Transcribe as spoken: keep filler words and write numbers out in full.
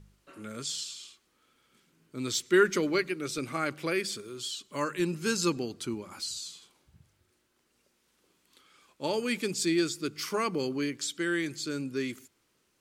and the spiritual wickedness in high places are invisible to us. All we can see is the trouble we experience in the